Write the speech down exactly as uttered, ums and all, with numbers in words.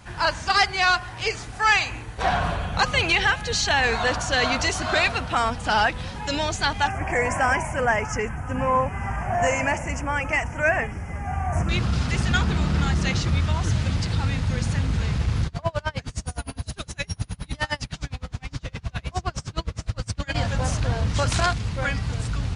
Azania is free. I think you have to show that uh, you disapprove of apartheid. The more South Africa is isolated, the more the message might get through. We've, there's another organisation, we've asked for them to come in for assembly. Oh, right. What's that? Brentford School.